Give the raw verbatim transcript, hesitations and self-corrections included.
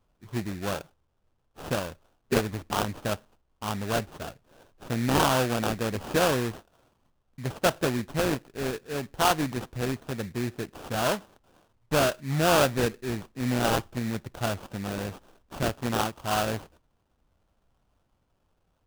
who we were. So they were just buying stuff on the website. So now when I go to shows, the stuff that we post, it, it'll probably just post for the booth itself, but more of it is interacting with the customers, checking out cars.